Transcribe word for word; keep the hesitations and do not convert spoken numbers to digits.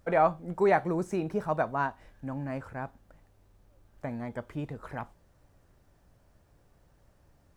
เดี๋ยวกูอยากรู้ซีนที่เขาแบบว่าน้องไนท์ครับแต่งงานกับพี่เถอะครับ